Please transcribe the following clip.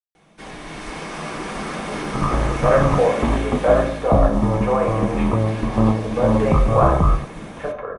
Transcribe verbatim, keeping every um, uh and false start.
Start course. Start star. Join conditions. Monday one. Temper.